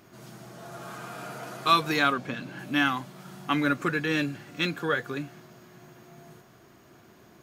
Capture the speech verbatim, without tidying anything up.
of the outer pin. Now I'm going to put it in incorrectly.